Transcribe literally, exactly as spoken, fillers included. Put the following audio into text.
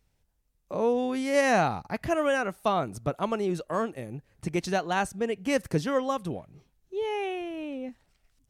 Oh, yeah. I kind of ran out of funds, but I'm going to use EarnIn to get you that last-minute gift because you're a loved one. Yay!